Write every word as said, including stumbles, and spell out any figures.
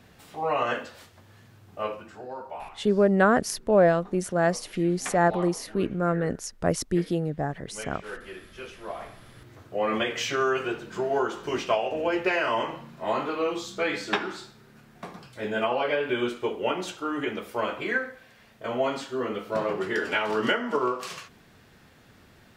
front of the drawer box. She would not spoil these last few sadly sweet moments by speaking about herself. Make sure I get it just right. I want to make sure that the drawer is pushed all the way down onto those spacers. And then all I got to do is put one screw in the front here and one screw in the front over here. Now remember,